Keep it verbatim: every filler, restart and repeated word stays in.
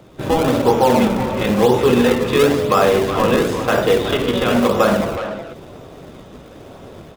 Performance performing and also lectures by scholars such as Sheikh Hisham Kabbani.